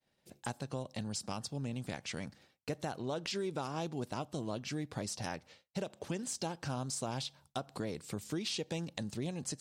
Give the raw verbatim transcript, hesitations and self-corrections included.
Ethical and responsible manufacturing. Get that luxury vibe without the luxury price tag. Hit up quince.com slash upgrade for free shipping and three sixty-five